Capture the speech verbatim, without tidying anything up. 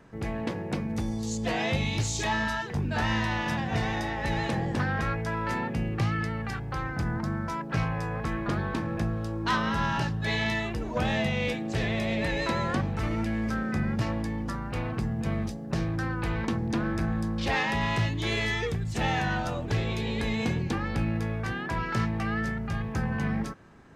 Station Man, I've been waiting. Can you tell me